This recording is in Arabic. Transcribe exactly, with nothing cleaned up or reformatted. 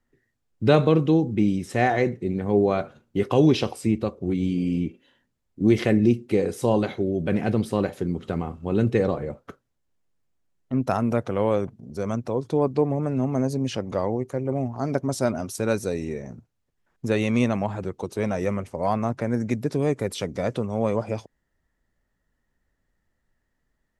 ده برضو بيساعد ان هو يقوي شخصيتك وي... ويخليك صالح وبني ادم صالح في المجتمع. ولا انت ايه رأيك؟ انت عندك اللي هو زي ما انت قلت، هو الدور مهم ان هم لازم يشجعوه ويكلموه. عندك مثلا امثله زي زي مينا موحد القطرين ايام الفراعنه، كانت جدته هي كانت شجعته ان هو يروح ياخد